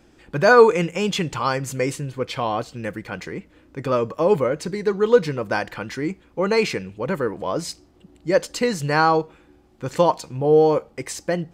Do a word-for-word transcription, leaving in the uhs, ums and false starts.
But though in ancient times Masons were charged in every country, the globe over, to be the religion of that country, or nation, whatever it was, yet 'tis now the thought more expend